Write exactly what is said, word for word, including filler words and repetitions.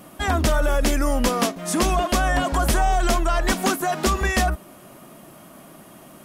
Yangala niluma. Jua maya kwa selonga nifuse tumie.